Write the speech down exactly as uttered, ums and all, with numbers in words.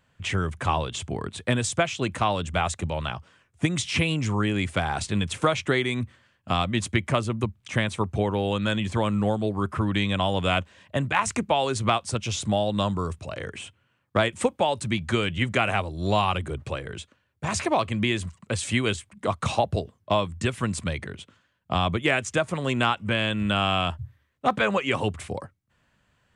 of college sports, and especially college basketball now. Things change really fast, and it's frustrating. Um, it's because of the transfer portal, and then you throw in normal recruiting and all of that. And basketball is about such a small number of players, right? Football, to be good, you've got to have a lot of good players. Basketball can be as, as few as a couple of difference makers. Uh, but, yeah, it's definitely not been uh, not been what you hoped for.